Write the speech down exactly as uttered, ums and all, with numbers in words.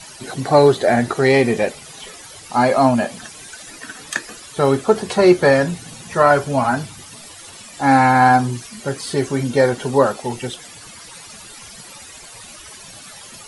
He composed and created it. I own it. So we put the tape in, drive one, and let's see if we can get it to work. We'll just